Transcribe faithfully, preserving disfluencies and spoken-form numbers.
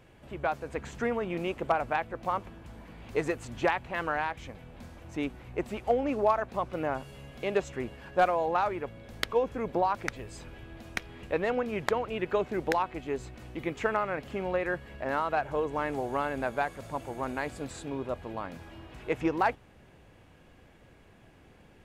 About that's extremely unique about a Vactor pump is its jackhammer action. See, it's the only water pump in the industry that'll allow you to go through blockages. And then when you don't need to go through blockages, you can turn on an accumulator and now that hose line will run and that Vactor pump will run nice and smooth up the line. If you like